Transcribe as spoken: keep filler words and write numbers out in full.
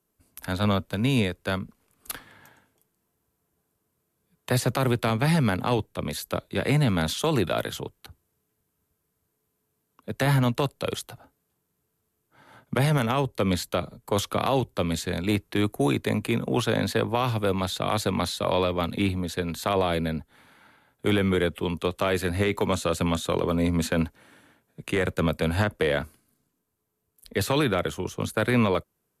Hän sanoi, että niin, että tässä tarvitaan vähemmän auttamista ja enemmän solidaarisuutta. Ja tämähän on totta, ystävä. Vähemmän auttamista, koska auttamiseen liittyy kuitenkin usein se vahvemmassa asemassa olevan ihmisen salainen ylemmyydentunto tai sen heikommassa asemassa olevan ihmisen kiertämätön häpeä. Ja solidaarisuus on sitä rinnalla